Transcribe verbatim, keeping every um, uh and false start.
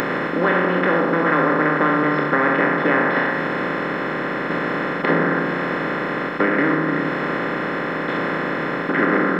when we don't know how we're going to fund this project yet. Thank you.